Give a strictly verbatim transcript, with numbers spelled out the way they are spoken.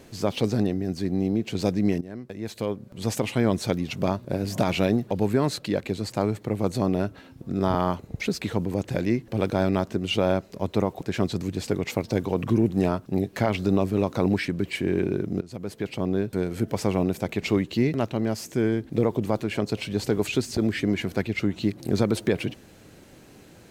z zatrzadzeniem między innymi, czy zadymieniem. Jest to zastraszająca liczba zdarzeń. Obowiązki, jakie zostały wprowadzone na wszystkich obywateli, polegają na tym, że od roku dwa tysiące dwudziestego czwartego, od grudnia, każdy nowy lokal musi być zabezpieczony, wyposażony w takie czujki. Natomiast do roku dwa tysiące trzydziestego wszyscy musimy się w takie czujki zabezpieczyć.